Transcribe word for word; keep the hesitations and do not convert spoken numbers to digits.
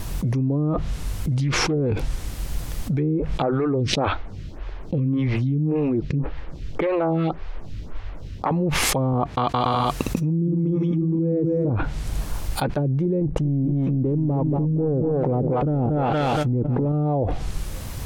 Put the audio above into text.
Duma difue be alolonsa oni vie mu eku kenga amufa a mumimiluesa atadilenti ndema kumo klatra ne klao